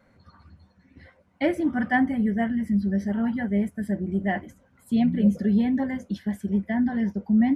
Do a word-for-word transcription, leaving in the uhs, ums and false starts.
Es importante ayudarles en su desarrollo de estas habilidades, siempre instruyéndoles y facilitándoles documentos